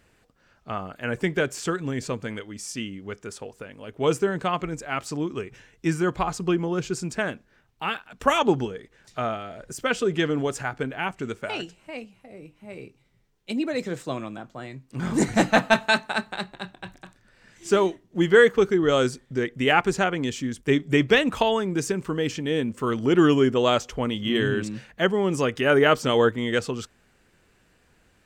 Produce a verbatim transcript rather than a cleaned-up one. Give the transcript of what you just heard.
Uh, and I think that's certainly something that we see with this whole thing. Like, was there incompetence? Absolutely. Is there possibly malicious intent? I, probably, uh, especially given what's happened after the fact. Hey, hey, hey, hey. Anybody could have flown on that plane. So we very quickly realized that the app is having issues. They, they've been calling this information in for literally the last twenty years. Mm. Everyone's like, yeah, the app's not working. I guess I'll just...